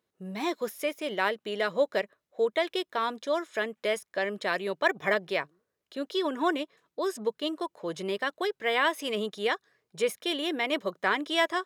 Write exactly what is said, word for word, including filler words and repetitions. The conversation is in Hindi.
मैं गुस्से से लाल पीला होकर होटल के कामचोर फ्रंट डेस्क कर्मचारियों पर भड़क गया, क्योंकि उन्होंने उस बुकिंग को खोजने का कोई प्रयास ही नहीं किया जिसके लिए मैंने भुगतान किया था।